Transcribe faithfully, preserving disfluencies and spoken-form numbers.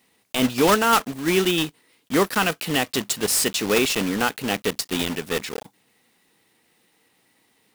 And you're not really, you're kind of connected to the situation, you're not connected to the individual.